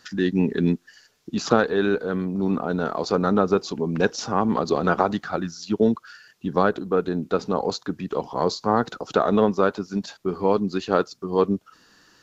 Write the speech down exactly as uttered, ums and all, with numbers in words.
Terroranschlägen in Israel ähm, nun eine Auseinandersetzung im Netz haben, also eine Radikalisierung, die weit über den, das Nahostgebiet auch rausragt. Auf der anderen Seite sind Behörden, Sicherheitsbehörden